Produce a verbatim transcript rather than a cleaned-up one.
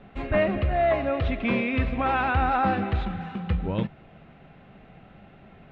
Pensei, não te quis mais.